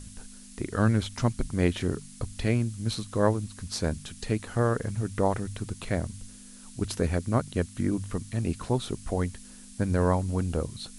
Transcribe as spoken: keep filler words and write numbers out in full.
the earnest trumpet major obtained Missus Garland's consent to take her and her daughter to the camp, which they had not yet viewed from any closer point than their own windows.